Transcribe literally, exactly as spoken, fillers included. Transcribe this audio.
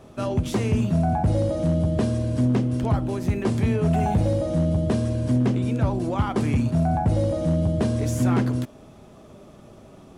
O G, Park Boys in the building. You know who I be. It's Soccer.